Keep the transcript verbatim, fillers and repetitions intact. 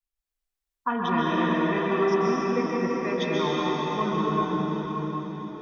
Al genere vengono ascritte le specie note con loro nomi.